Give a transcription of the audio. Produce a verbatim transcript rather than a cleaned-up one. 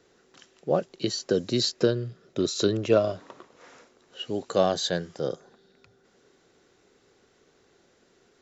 what is the distance to Senja Soka Centre?